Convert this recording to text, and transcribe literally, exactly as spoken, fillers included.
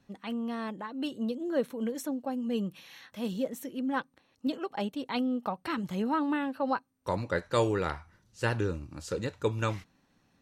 Anh đã bị những người phụ nữ xung quanh mình thể hiện sự im lặng. Những lúc ấy thì anh có cảm thấy hoang mang không ạ? Có một cái câu là ra đường sợ nhất công nông.